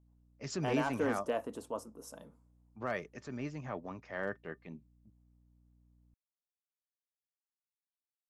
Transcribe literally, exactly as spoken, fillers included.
It's amazing. And after how, his death, it just wasn't the same. Right. It's amazing how one character can